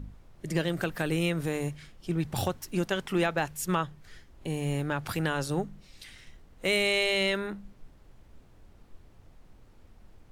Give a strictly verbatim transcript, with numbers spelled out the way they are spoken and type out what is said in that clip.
אתגרים כלכליים, וכאילו היא פחות, היא יותר תלויה בעצמה מהבחינה הזו.